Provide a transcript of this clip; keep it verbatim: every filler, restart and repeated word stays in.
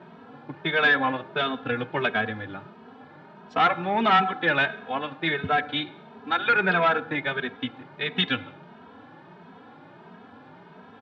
കുട്ടികളെ വളർത്തുക അത്ര എളുപ്പമുള്ള കാര്യമില്ല. സാർ മൂന്ന് ആൺകുട്ടികളെ വളർത്തി വലുതാക്കി നല്ലൊരു നിലവാരത്തേക്ക് അവർ എത്തി എത്തിയിട്ടുണ്ട്.